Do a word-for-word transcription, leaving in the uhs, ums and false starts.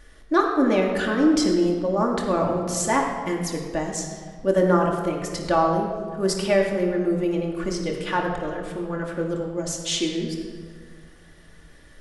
"Not when they are kind to me and belong to our old set," answered Bess, with a nod of thanks to Dolly, who was carefully removing an inquisitive caterpillar from one of her little rust shoes.